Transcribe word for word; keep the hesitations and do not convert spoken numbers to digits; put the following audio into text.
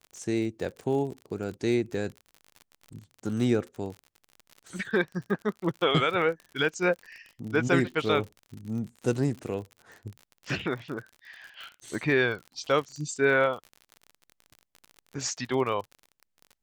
C, der Po oder D, der, der Nierpo. Warte mal, die letzte, die letzte habe ich nicht verstanden. Der Nitro. Okay, ich glaube, das ist der, das ist die Donau.